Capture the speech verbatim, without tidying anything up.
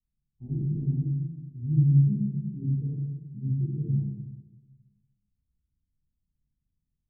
En l'occurrence, vous ne simplifiez pas, mais séparez.